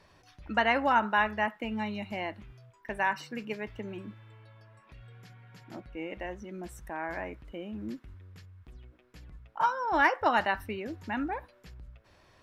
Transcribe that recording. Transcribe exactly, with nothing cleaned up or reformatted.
But I want back that thing on your head, because Ashley give it to me. Okay, that's your mascara, I think. Oh, I bought that for you, remember?